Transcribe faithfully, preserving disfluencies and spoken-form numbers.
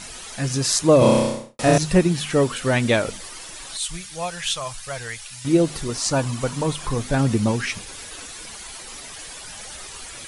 as the slow, hesitating strokes rang out. Sweetwater saw Frederick yield to a sudden but most profound emotion.